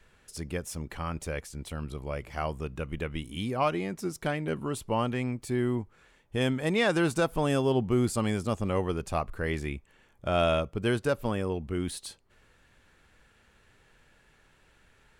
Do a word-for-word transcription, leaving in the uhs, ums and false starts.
to get some context in terms of like how the W W E audience is kind of responding to him. And yeah, there's definitely a little boost. I mean, there's nothing over the top crazy, uh, but there's definitely a little boost.